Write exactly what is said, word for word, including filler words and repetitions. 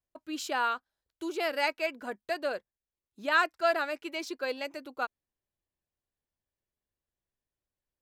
पिश्या, तुजें रॅकेट घट्ट धर. याद कर हांवें कितें शिकयल्लें तें तुका.